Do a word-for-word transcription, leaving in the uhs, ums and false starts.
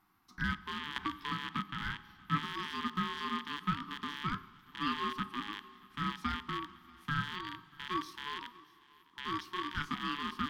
This one, this one, this one,